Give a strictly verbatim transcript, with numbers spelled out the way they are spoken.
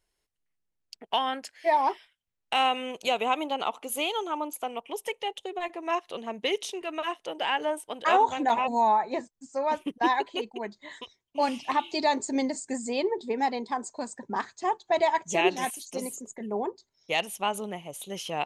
Und Ja. ähm, ja, wir haben ihn dann auch gesehen und haben uns dann noch lustig darüber gemacht und haben Bildchen gemacht und alles. Und Auch irgendwann noch. kam, Oh, jetzt ist sowas. Na, okay, gut. Und habt ihr dann zumindest gesehen, mit wem er den Tanzkurs gemacht hat bei der Aktion? ja, Hat das, sich das, wenigstens gelohnt? ja, das war so eine hässliche.